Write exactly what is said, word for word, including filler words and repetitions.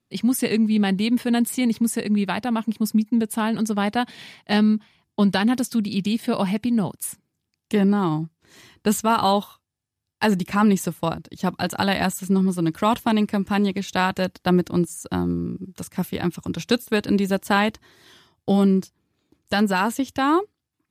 ich muss ja irgendwie mein Leben finanzieren, ich muss ja irgendwie weitermachen, ich muss Mieten bezahlen und so weiter. Ähm, und dann hattest du die Idee für Oh Happy Notes. Genau. Das war auch, also die kam nicht sofort. Ich habe als allererstes nochmal so eine Crowdfunding-Kampagne gestartet, damit uns ähm, das Café einfach unterstützt wird in dieser Zeit. Und dann saß ich da